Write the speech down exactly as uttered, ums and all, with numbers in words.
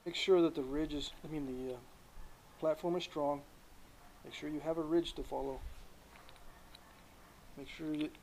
Make sure that the ridge is, I mean the uh, platform is strong. Make sure you have a ridge to follow. Make sure that